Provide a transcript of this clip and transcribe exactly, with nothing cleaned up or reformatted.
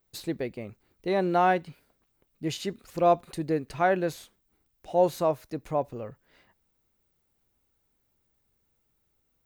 sleep again. Day and night the ship throbbed to the tireless pulse of the propeller.